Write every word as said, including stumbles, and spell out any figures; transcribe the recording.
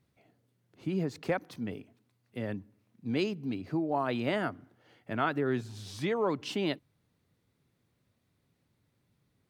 He has kept me and made me who I am. And I, there is zero chance